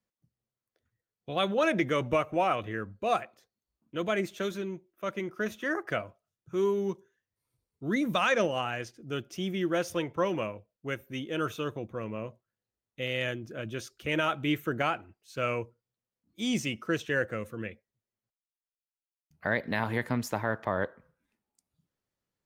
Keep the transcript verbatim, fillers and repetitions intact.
Well, I wanted to go buck wild here, but nobody's chosen fucking Chris Jericho, who revitalized the T V wrestling promo with the Inner Circle promo and uh, just cannot be forgotten. So easy Chris Jericho for me. All right, now here comes the hard part.